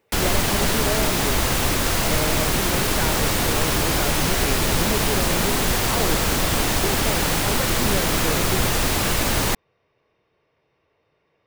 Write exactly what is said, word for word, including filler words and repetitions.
E ela estava girando é, de uma escada, de uma girando a outra. E eu penso, olha a criança.